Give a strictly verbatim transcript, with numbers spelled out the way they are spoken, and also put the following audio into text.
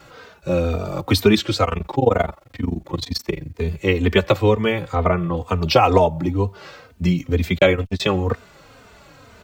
Uh, questo rischio sarà ancora più consistente e le piattaforme avranno, hanno già l'obbligo di verificare che non ci sia un